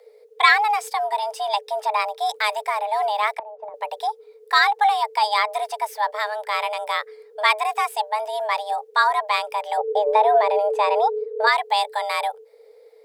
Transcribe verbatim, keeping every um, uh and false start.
ప్రాణ నష్టం గురించి లెక్కించడానికి అధికారులు నిరాకరించినప్పటికీ కాల్పుల యొక్క యాదృచ్ఛిక స్వభావం కారణంగా భద్రతా సిబ్బంది మరియు పౌర బ్యాంకర్లు ఇద్దరూ మరణించారని వారు పేర్కొన్నారు.